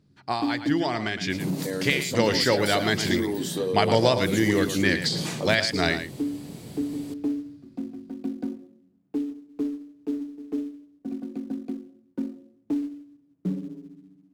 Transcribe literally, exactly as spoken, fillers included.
Uh, I do want to mention, can't go a show without mentioning my beloved New York Knicks last night.